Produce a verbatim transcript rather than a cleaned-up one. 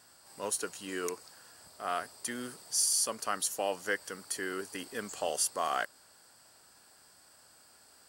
most of you uh, do sometimes fall victim to the impulse buy.